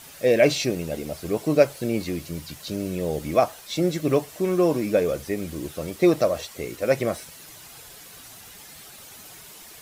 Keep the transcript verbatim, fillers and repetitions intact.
えー、来週になりますろくがつにじゅういちにち金曜日は新宿ロックンロール以外は全部嘘に手歌わせていただきます。